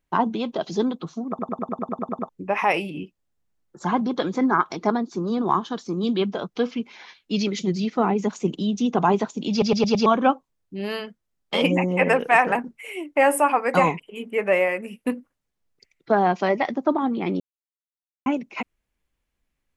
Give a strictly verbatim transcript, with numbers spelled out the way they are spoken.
ساعات بيبدا في سن الطفوله، ده حقيقي. ساعات بيبدا من سن ثمان سنين و10 سنين، بيبدا الطفل ايدي مش نظيفه، عايزه اغسل ايدي، طب عايزه اغسل ايدي مره. امم هي كده اه ف- فعلا، هي صاحبتي آه. حقيقي كده يعني. ف- فلا ده طبعا يعني عالج